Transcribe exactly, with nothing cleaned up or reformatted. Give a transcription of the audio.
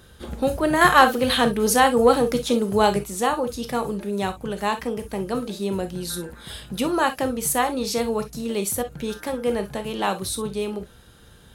Hunkuna avril hando zaga waran kacin duwa gati zaro kika undunya kulga kan ga tangam da hema gizo jumma kan bisa Niger wakilai sappe kan ganan tare labu soje mu